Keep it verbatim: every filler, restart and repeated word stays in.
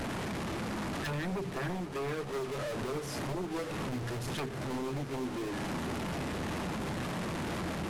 And then there were the others who were interested only in gain.